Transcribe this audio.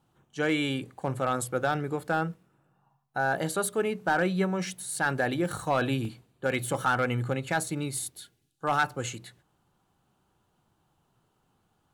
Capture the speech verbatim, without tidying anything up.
جایی کنفرانس بدن میگفتن احساس کنید برای یه مشت صندلی خالی دارید سخنرانی میکنید، کسی نیست، راحت باشید.